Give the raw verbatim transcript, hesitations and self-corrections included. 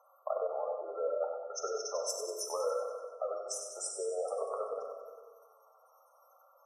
I didn't want to do the, the traditional skates where I was just, just skating on over it.